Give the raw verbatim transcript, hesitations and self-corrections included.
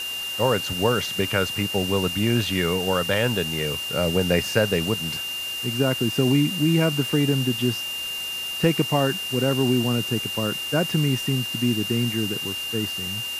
Or it's worse because people will abuse you or abandon you uh, when they said they wouldn't. Exactly. So we, we have the freedom to just take apart whatever we want to take apart. That to me seems to be the danger that we're facing.